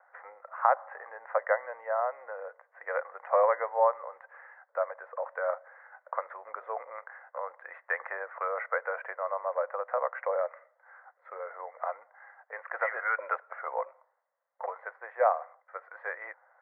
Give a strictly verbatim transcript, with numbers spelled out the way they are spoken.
hat in den vergangenen Jahren. Zigaretten sind teurer geworden und damit ist auch der Konsum gesunken. Und ich denke, früher oder später stehen auch nochmal weitere Tabaksteuern zur Erhöhung an. Insgesamt Sie würden das befürworten? Grundsätzlich ja. Das ist ja eh